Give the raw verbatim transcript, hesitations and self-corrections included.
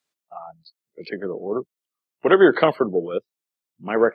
uh, particular order. Whatever you're comfortable with. My recommendation